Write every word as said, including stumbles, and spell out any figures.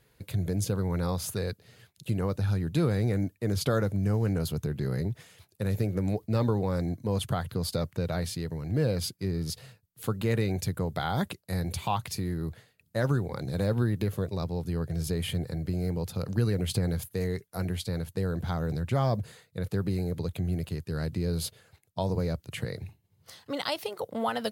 convince everyone else that you know what the hell you're doing. And in a startup, no one knows what they're doing. And I think the m- number one most practical step that I see everyone miss is forgetting to go back and talk to everyone at every different level of the organization and being able to really understand if they understand if they're empowered in their job and if they're being able to communicate their ideas all the way up the train. I mean, I think one of the